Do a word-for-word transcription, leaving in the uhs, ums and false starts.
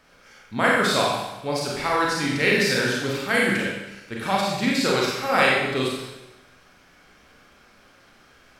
Microsoft wants to power its new data centers with hydrogen. The cost to do so is high, but those